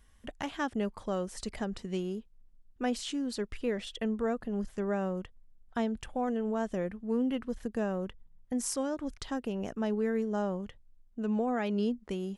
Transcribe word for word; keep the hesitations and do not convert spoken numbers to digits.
I have no clothes to come to thee. My shoes are pierced and broken with the road. I am torn and weathered, wounded with the goad, and soiled with tugging at my weary load. The more I need thee,